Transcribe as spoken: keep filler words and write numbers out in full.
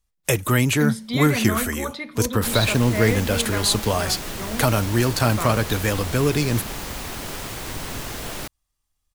At Grainger, we're here for you with professional-grade industrial supplies. Count on real-time product availability and